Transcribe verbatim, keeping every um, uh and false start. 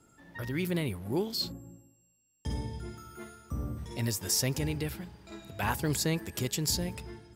Are there even any rules? And is the sink any different? The bathroom sink, the kitchen sink?